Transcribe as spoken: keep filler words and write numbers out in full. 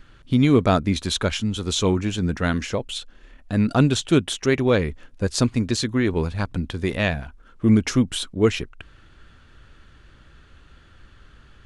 He knew about these discussions of the soldiers in the dram shops, and understood straight away that something disagreeable had happened to the heir, whom the troops worshipped.